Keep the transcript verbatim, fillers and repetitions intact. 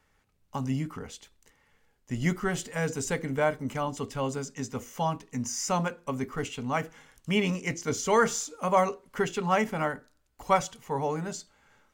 on the Eucharist. The Eucharist, as the Second Vatican Council tells us, is the font and summit of the Christian life, meaning it's the source of our Christian life and our quest for holiness,